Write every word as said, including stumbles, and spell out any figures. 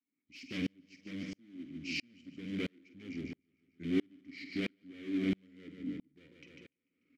The Spaniards sprang forward and seized the gun by its muzzle, in order to strike Raoul on the head with the butt.